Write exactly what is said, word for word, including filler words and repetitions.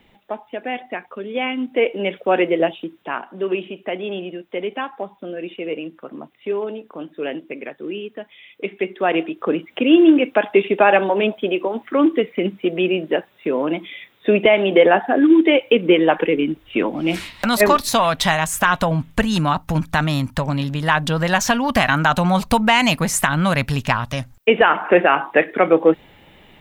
Spazio aperto e accogliente nel cuore della città, dove i cittadini di tutte le età possono ricevere informazioni, consulenze gratuite, effettuare piccoli screening e partecipare a momenti di confronto e sensibilizzazione sui temi della salute e della prevenzione. L'anno scorso c'era stato un primo appuntamento con il Villaggio della Salute, era andato molto bene, quest'anno replicate. Esatto, esatto, è proprio così.